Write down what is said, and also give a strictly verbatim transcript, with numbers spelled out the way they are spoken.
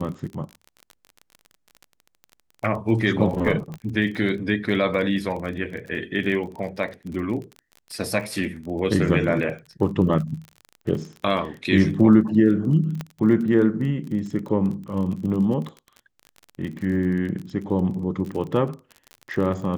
automatiquement. Ah, ok, Je donc euh, comprends. dès que dès que la balise, on va dire, est- elle est au contact de l'eau, ça s'active, vous recevez Exactement. l'alerte. Automatique. Yes. Ah, ok, Et je pour le comprends. P L B, pour le P L B, et c'est comme euh, une montre et que c'est comme votre portable. Tu as ça